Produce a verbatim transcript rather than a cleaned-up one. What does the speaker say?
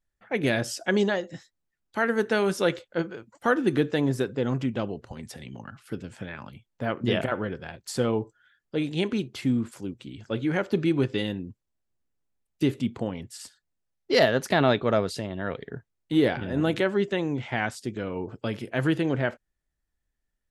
I guess. I mean, I part of it though is like uh, part of the good thing is that they don't do double points anymore for the finale. That they yeah. got rid of that. So like it can't be too fluky. Like you have to be within fifty points. Yeah, that's kind of like what I was saying earlier. Yeah, you know? And like everything has to go. Like everything would have